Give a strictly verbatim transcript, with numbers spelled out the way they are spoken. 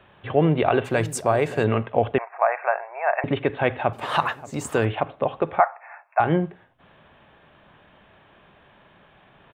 rum, die alle vielleicht zweifeln und auch dem Zweifler in mir endlich gezeigt habe, ha, siehst du, ich hab's doch gepackt, dann